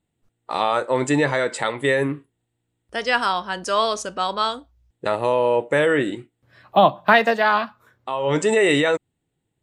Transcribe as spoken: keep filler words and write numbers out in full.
啊，我们今天还有墙边。大家好，韩周沈宝芒，然后 Barry。哦，嗨，大家。啊，我们今天也一样